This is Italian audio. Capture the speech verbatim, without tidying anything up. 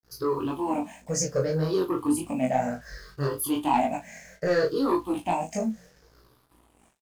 questo lavoro, così come io, così come la eh, Cvetaeva. Eh, io ho portato